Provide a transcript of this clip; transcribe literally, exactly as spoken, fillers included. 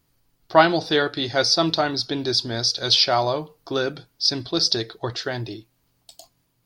Primal therapy has sometimes been dismissed as shallow, glib, simplistic, or trendy.